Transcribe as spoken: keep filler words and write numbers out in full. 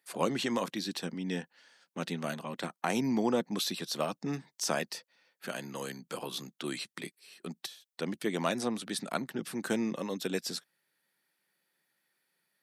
Ich freue mich immer auf diese Termine. Martin Weinrauter, ein Monat musste ich jetzt warten. Zeit für einen neuen Börsendurchblick. Und damit wir gemeinsam so ein bisschen anknüpfen können an unser letztes